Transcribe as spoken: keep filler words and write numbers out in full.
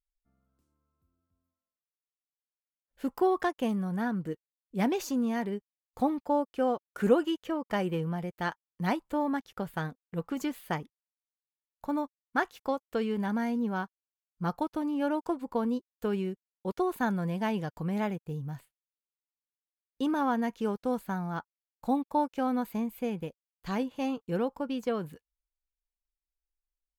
福岡県の南部八女市にある金光教黒木教会で生まれた内藤真紀子さんろくじゅっさい。この真紀子という名前には、誠に喜ぶ子にというお父さんの願いが込められています。今は亡きお父さんは金光教の先生で大変喜び上手。